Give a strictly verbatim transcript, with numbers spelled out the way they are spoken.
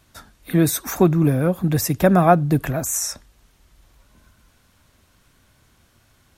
et le souffre-douleur de ses camarades de classe.